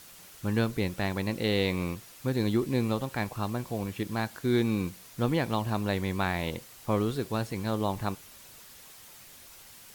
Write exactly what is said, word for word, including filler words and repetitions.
มันเริ่มเปลี่ยนแปลงไปนั่นเองเมื่อถึงอายุหนึ่งเราต้องการความมั่นคงในชีวิตมากขึ้นเราไม่อยากลองทำอะไรใหม่ๆเพราะรู้สึกว่าสิ่งที่เราลองทำ